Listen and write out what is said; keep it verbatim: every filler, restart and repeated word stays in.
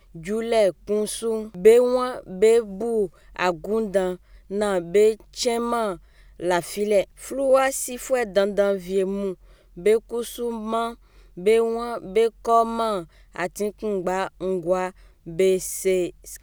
Julai kunsu bewan bebu agundan nan becɛman lafilɛ fluwasi fuɛ dandan vie mu bekusuman bewan bekɔman atikun gba ngwa bese